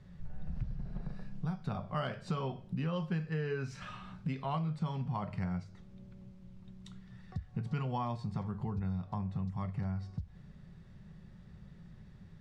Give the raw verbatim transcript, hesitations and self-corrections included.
Laptop. All right, so the elephant is the On the Tone podcast. It's been a while since I've recorded an On the Tone podcast.